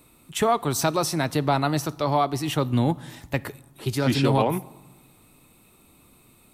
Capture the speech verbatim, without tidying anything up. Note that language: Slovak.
čo ako, sadla si na teba a namiesto toho, aby si išiel dnu, tak chytila si nohu.